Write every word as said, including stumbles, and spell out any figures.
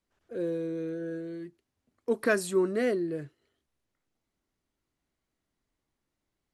euh, occasionnel.